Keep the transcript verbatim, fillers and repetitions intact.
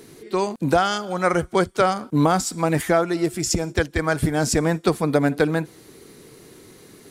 Esto da una respuesta más manejable y eficiente al tema del financiamiento, fundamentalmente